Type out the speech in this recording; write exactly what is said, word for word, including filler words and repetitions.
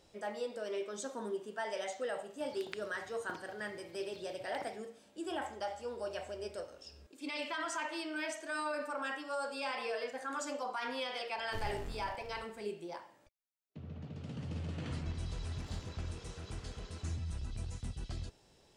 Ayuntamiento en el Consejo Municipal de la Escuela Oficial de Idiomas Johan Fernández de Heredia de Calatayud y de la Fundación Goya Fuendetodos. Y finalizamos aquí nuestro informativo diario. Les dejamos en compañía del Canal Andalucía. Tengan un feliz día.